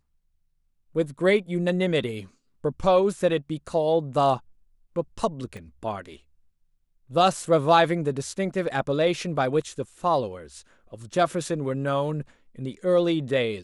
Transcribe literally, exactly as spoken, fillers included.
with great unanimity, proposed that it be called the Republican Party, thus reviving the distinctive appellation by which the followers of Jefferson were known in the early days